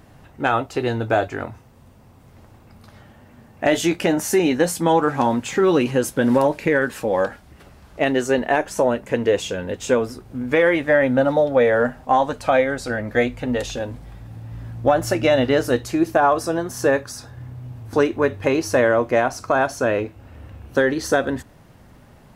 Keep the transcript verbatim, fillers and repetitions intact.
mounted in the bedroom. As you can see, this motorhome truly has been well cared for and is in excellent condition. It shows very, very minimal wear. All the tires are in great condition. Once again, it is a two thousand six Fleetwood Pace Aero Gas Class A thirty-seven